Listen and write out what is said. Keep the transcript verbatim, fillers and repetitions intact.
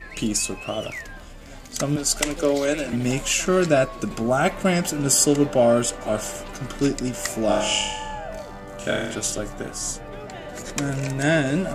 piece or product. So I'm just going to go in and make sure that the black ramps and the silver bars are f completely flush. Okay, just like this. And then